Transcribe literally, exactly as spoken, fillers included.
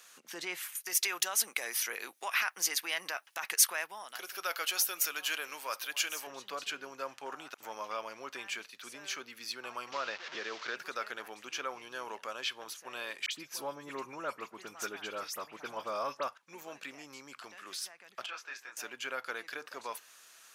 that if this deal doesn't go through, what happens is we end up back at square one. Cred că dacă această înțelegere nu va trece, ne vom întoarce de unde am pornit. Vom avea mai multe incertitudini și o diviziune mai mare. Iar eu cred că dacă ne vom duce la Uniunea Europeană și vom spune, știți, oamenilor nu le-a plăcut înțelegerea asta, putem avea alta, nu vom primi nimic în plus. Aceasta este înțelegerea care cred că va